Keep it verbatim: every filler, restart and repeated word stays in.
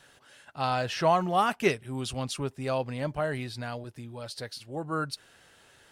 Uh, Sean Lockett, who was once with the Albany Empire, he's now with the West Texas Warbirds.